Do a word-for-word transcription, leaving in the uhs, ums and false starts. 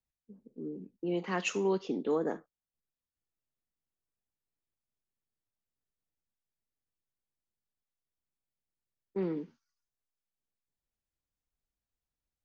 嗯，因为它出路挺多的。嗯